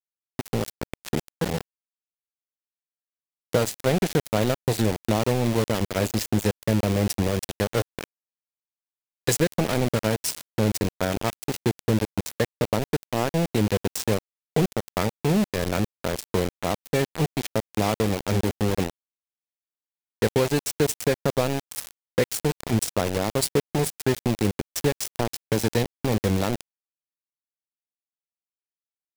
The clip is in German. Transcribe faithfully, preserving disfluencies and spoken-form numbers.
Das Fränkische Freilandmuseum Fladungen wurde am dreißigsten September neunzehnhundertneunzig eröffnet. Es wird von einem bereits neunzehnhundertdreiundachtzig gegründeten Zweckverband getragen, dem der Bezirk Unterfranken, der Landkreis Rhön-Grabfeld und die Stadt Fladungen angehören. Der Vorsitz des Zweckverbands wechselt im Zweijahresrhythmus zwischen dem Bezirkstagspräsidenten und dem Land